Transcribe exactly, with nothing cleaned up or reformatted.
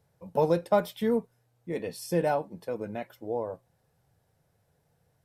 A bullet touched you? You had to sit out until the next war.